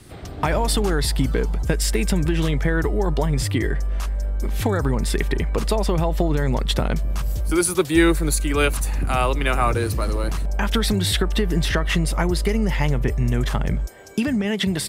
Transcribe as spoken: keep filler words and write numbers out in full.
I also wear a ski bib that states I'm visually impaired or a blind skier, for everyone's safety, but it's also helpful during lunchtime. So this is the view from the ski lift. Uh, let me know how it is, by the way. After some descriptive instructions, I was getting the hang of it in no time, even managing to